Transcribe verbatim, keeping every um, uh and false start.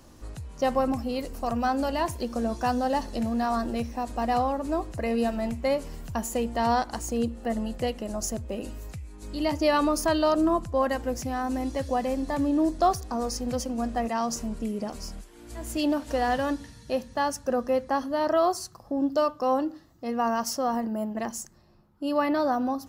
Ya podemos ir formándolas y colocándolas en una bandeja para horno previamente aceitada, así permite que no se pegue. Y las llevamos al horno por aproximadamente cuarenta minutos a doscientos cincuenta grados centígrados. Así nos quedaron estas croquetas de arroz junto con el bagazo de almendras. Y bueno, damos